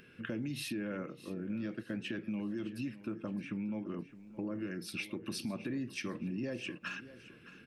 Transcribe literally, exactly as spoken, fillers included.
комиссия, нет окончательного вердикта, там очень много полагается, что посмотреть, черный ящик.